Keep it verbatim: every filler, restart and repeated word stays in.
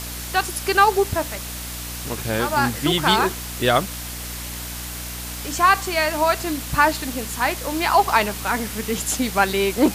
Das ist genau gut perfekt. Okay. Aber wie, Luca, wie, ja. Ich hatte ja heute ein paar Stündchen Zeit, um mir auch eine Frage für dich zu überlegen.